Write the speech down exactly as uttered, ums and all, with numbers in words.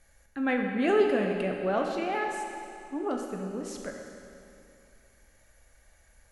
"Am I really going to get well?" she asked, almost in a whisper.